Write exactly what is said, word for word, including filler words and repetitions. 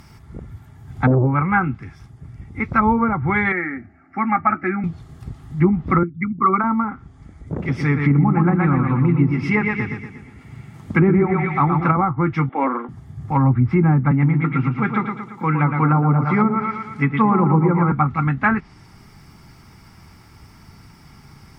a los gobernantes. Esta obra fue forma parte de un, de un, pro, de un programa que se firmó en el año dos mil diecisiete, previo a un trabajo hecho por, por la Oficina de Planeamiento y Presupuesto, con la colaboración de todos los gobiernos departamentales.